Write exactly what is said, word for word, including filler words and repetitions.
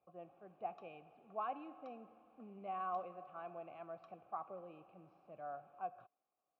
for decades. Why do you think now is a time when Amherst can properly consider a